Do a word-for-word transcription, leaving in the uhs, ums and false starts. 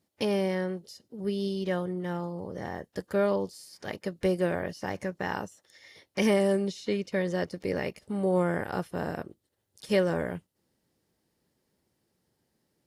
and we don't know that the girl's like a bigger psychopath, and she turns out to be like more of a killer.